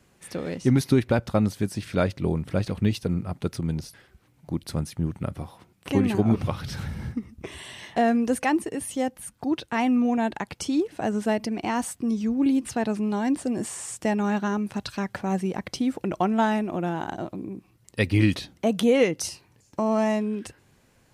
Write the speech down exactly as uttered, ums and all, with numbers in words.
durch. Ihr müsst durch, bleibt dran, das wird sich vielleicht lohnen. Vielleicht auch nicht, dann habt ihr zumindest gut zwanzig Minuten einfach fröhlich genau. rumgebracht. ähm, das Ganze ist jetzt gut einen Monat aktiv, also seit dem ersten Juli zweitausendneunzehn ist der neue Rahmenvertrag quasi aktiv und online oder ähm, er gilt. Er gilt. Und